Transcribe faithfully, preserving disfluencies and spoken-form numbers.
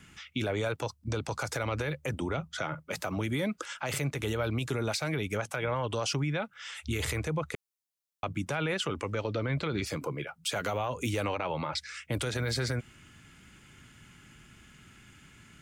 Y la vida del, post, del podcaster amateur es dura, o sea, está muy bien. Hay gente que lleva el micro en la sangre y que va a estar grabando toda su vida, y hay gente pues que las vitales o el propio agotamiento le dicen, pues mira, se ha acabado y ya no grabo más. Entonces, en ese sentido,